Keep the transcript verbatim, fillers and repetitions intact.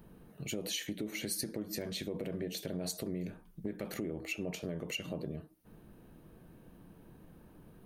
że od świtu wszyscy policjanci w obrębie czternastu mil wypatrują przemoczonego przechodnia.